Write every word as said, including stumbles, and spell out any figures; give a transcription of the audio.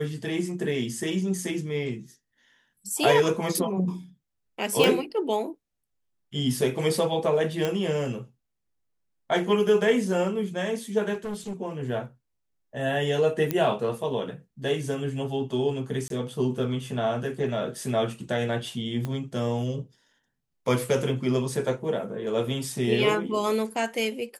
de três em três, seis em seis meses. Sim, Aí é ela começou. ótimo. Assim é Oi? muito bom. Isso, aí começou a voltar lá de ano em ano. Aí quando deu dez anos, né? Isso já deve ter uns cinco anos já. É, aí ela teve alta. Ela falou: olha, dez anos não voltou, não cresceu absolutamente nada, que é na- sinal de que tá inativo, então pode ficar tranquila, você tá curada. Aí ela Minha venceu avó e. nunca teve